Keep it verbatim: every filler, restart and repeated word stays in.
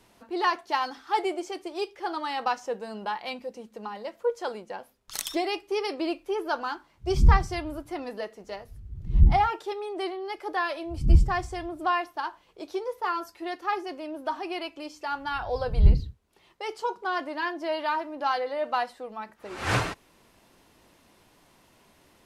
Plakken hadi diş eti ilk kanamaya başladığında en kötü ihtimalle fırçalayacağız. Gerektiği ve biriktiği zaman diş taşlarımızı temizleteceğiz. Eğer kemiğin derinine kadar inmiş diş taşlarımız varsa ikinci seans küretaj dediğimiz daha gerekli işlemler olabilir. Ve çok nadiren cerrahi müdahalelere başvurmaktayız.